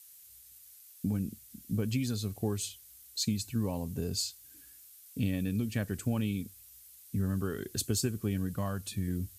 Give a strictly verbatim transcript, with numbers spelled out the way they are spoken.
when, but Jesus, of course, sees through all of this. And in Luke chapter twenty, you remember specifically in regard to